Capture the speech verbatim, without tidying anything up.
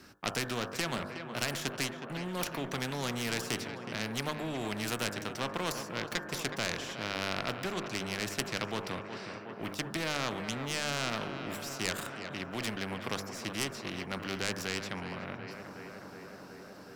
Отойду от темы. Раньше ты немножко упомянула нейросети. Не могу не задать этот вопрос. Как ты считаешь, отберут ли нейросети работу у тебя, у меня, у всех? И будем ли мы просто сидеть и наблюдать за этим